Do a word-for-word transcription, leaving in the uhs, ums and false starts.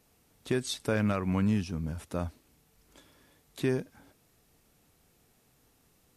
Και έτσι τα εναρμονίζουμε αυτά. Και